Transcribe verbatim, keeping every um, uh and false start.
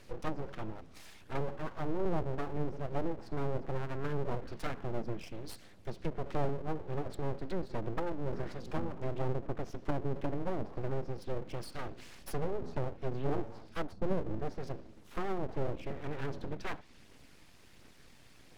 It doesn't come up. And at a low level, that means that the next man is going to have a mandate to tackle these issues, because people feel they want the next man to do so. The bad news is it's gone up the agenda because the problem is getting worse, for the reasons you just said. So the answer is yes, absolutely. This is a priority issue, and it has to be tackled.